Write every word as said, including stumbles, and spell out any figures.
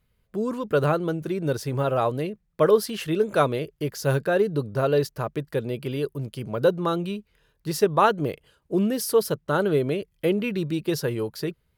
पूर्व प्रधानमंत्री नरसिम्हा राव ने पड़ोसी श्रीलंका में एक सहकारी दुग्धालय स्थापित करने के लिए उनकी मदद मांगी, जिसे बाद में उन्नीस सौ सत्तानवे में एन डी डी बी के सहयोग से